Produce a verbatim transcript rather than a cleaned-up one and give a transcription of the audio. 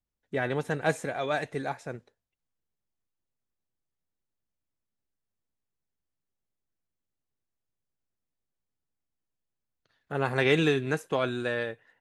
يعني مثلا اسرق او اقتل احسن. انا احنا جايين للناس بتوع